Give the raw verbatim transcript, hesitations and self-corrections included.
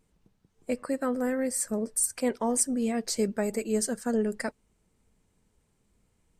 Equivalent results can also be achieved by the use of a lookup.